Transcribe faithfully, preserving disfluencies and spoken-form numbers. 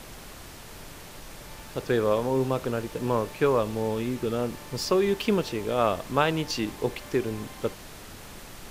例えばもう上手くなりたい、まあ今日はもういいかな、そういう気持ちが毎日起きてるんだ